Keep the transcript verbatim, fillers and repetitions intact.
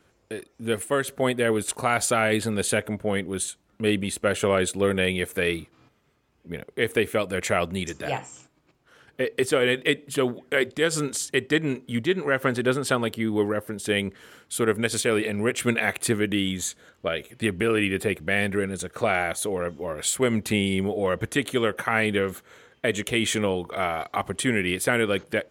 The first point there was class size, and the second point was maybe specialized learning if they, you know, if they felt their child needed that. Yes. It, it, so it, it so it doesn't it didn't you didn't reference it doesn't sound like you were referencing sort of necessarily enrichment activities like the ability to take Mandarin as a class or a, or a swim team or a particular kind of educational uh, opportunity. It sounded like that